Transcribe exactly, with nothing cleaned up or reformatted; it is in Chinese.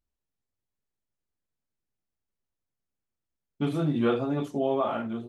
就是你觉得他那个搓板就是